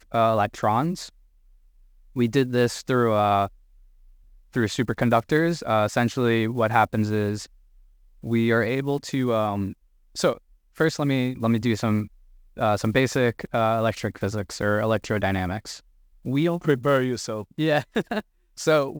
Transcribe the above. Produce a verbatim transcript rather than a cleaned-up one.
uh, electrons. We did this through uh, through superconductors. Uh, essentially, what happens is we are able to. Um, so first, let me let me do some uh, some basic uh, electric physics or electrodynamics. We prepare yourself. Yeah. So